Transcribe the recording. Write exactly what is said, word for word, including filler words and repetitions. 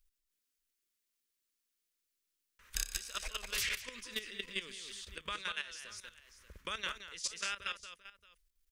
Dus afgelopen week weer continu in het nieuws. De Banga-lijsten. Banga is straat af.